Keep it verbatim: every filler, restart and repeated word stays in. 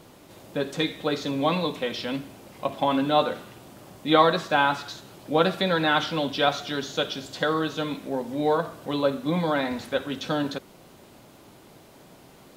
that take place in one location upon another. The artist asks, what if international gestures such as terrorism or war were like boomerangs that return to